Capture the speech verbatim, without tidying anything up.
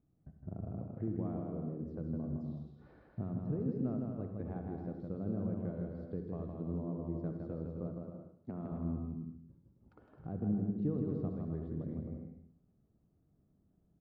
uh, pretty wild, I mean, seven months. Um, today is not like the happiest episode. I know I try to stay positive in a lot of these episodes, but um, I've been dealing with something recently.